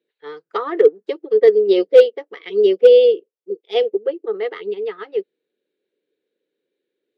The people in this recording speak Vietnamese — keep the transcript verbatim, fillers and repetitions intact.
Ờ, có được chút thông tin, nhiều khi các bạn nhiều khi, ừm, em cũng biết mà mấy bạn nhỏ nhỏ nhiều